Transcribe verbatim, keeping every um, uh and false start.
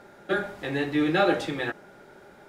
and then do another two minute